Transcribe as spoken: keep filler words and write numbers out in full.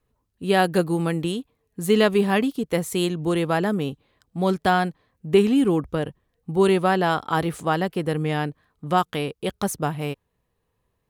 یا گگو منڈی ضلع وہاڑی کی تحصیل بورے والا میں ملتان دہلی روڈ پر بورے والا عارف والا کے درمیان واقع ایک قصبہ ہے ۔